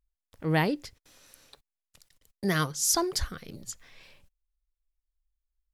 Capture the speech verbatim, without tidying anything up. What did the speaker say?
right? Now, sometimes